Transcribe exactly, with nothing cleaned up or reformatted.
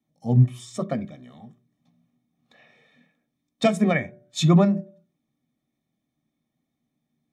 없었다니까요. 자, 어쨌든 간에 지금은